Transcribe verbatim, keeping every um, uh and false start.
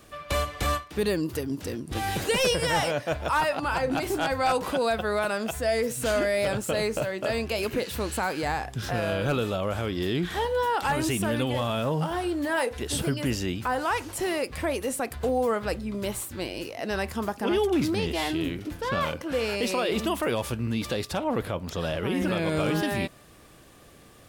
Dim, dim, dim. There you go. I, I missed my roll call, everyone. I'm so sorry. I'm so sorry. Don't get your pitchforks out yet. Um, uh, hello, Laura. How are you? Hello. I haven't seen so you in a good. while. I know. It's so busy. Is, I like to create this like aura of like you missed me, and then I come back and we I'm like, always miss again. you. Exactly. So, it's like it's not very often these days Tara comes on air either. I've got both of you.